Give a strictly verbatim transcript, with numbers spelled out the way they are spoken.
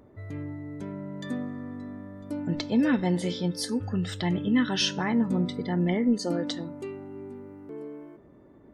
Und immer wenn sich in Zukunft dein innerer Schweinehund wieder melden sollte,